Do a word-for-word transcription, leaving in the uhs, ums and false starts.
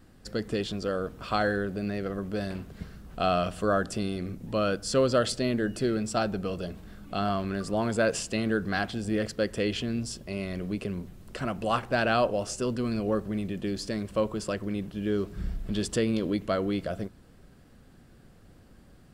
Expectations are higher than they've ever been uh, for our team, but so is our standard too inside the building. Um, and as long as that standard matches the expectations and we can kind of block that out while still doing the work we need to do, staying focused like we need to do, and just taking it week by week, I think